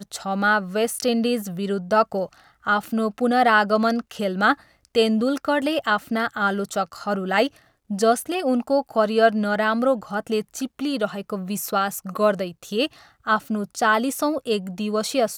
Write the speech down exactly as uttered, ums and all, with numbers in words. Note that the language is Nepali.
छमा वेस्ट इन्डिज विरुद्धको आफ्नो पुनरागमन खेलमा तेन्दुलकरले आफ्ना आलोचकहरूलाई जसले उनको करियर नराम्रो घतले चिप्लिरहेको विश्वास गर्दै थिए आफ्नो चालिसौँ एकदिवसीय